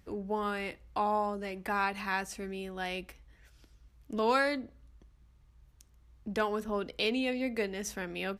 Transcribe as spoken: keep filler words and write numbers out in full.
want all that God has for me. Like, Lord, don't withhold any of your goodness from me,